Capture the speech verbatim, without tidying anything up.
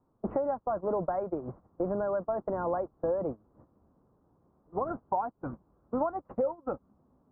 They treat us like little babies, even though we're both in our late thirties. We want to fight them. We want to kill them.